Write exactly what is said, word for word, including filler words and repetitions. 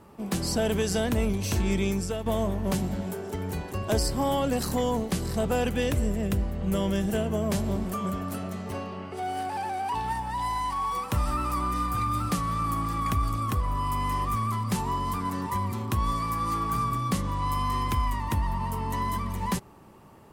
سر بزن ای شیرین زبان، از حال خود خبر بده نامهربان.